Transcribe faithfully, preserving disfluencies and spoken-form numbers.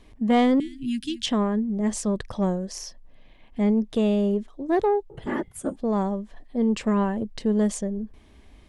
Then Yuki-chan nestled close and gave little pats of love and tried to listen.